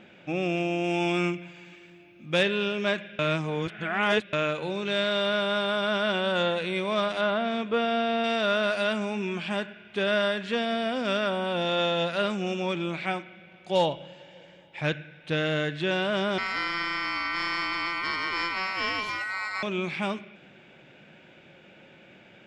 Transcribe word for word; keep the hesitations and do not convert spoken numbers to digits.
بل متاه هؤلاء وآباءهم حتى جاءهم الحق حتى جاءهم الحق